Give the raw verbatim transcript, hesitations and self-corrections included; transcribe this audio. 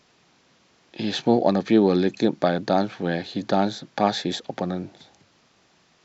his moves on the field were likened by a dance where he danced past his opponents